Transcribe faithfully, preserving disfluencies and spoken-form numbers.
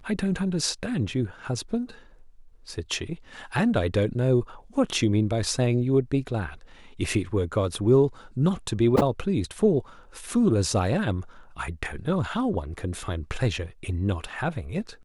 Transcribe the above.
"I don't understand you, husband," said she, "and I don't know what you mean by saying you would be glad, if it were God's will not to be well pleased, for, fool as I am, I don't know how one can find pleasure in not having it."